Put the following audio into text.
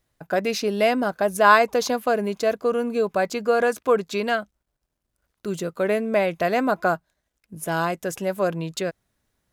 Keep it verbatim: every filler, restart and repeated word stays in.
म्हाका दिशिल्लें म्हाका जाय तशें फर्निचर करून घेवपाची गरज पडचिना. तुजेकडेन मेळटलें म्हाका जाय तसलें फर्निचर.